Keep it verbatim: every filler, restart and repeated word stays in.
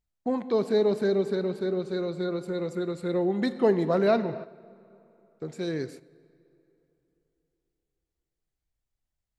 punto cero cero cero cero cero cero cero cero cero un Bitcoin y vale algo. Entonces,